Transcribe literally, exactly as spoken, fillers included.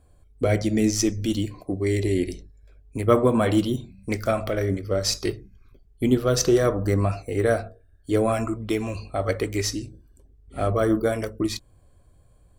baagimezze bbiri ku bwereere ne bagwa maliri ne Kampala University. University ya Bugema era yawanduddemu abategesi aba Uganda Christian